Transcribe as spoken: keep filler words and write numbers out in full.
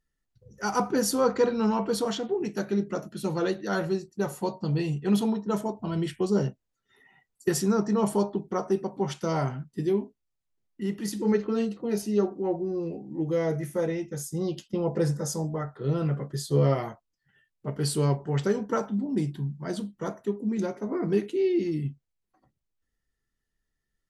A, a pessoa, querendo ou não, a pessoa acha bonito aquele prato, a pessoa vai lá e às vezes tira foto também. Eu não sou muito de tirar foto, não, mas minha esposa é. E assim, não, tira uma foto do prato aí para postar, entendeu? E principalmente quando a gente conhece algum, algum lugar diferente, assim, que tem uma apresentação bacana para pessoa, para pessoa postar, e um prato bonito. Mas o prato que eu comi lá tava meio que.